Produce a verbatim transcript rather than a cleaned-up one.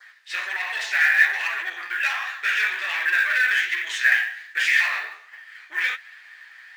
سيكون مصلحة تاعو هربوهم بالله باش جابو دراهم من البلد باش يجيبو سلاح باش يحاربو.